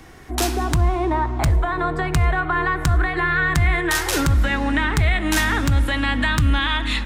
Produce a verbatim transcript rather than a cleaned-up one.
Cosa buena, esta noche quiero bailar sobre la arena. No sé una ajena, no sé nada más.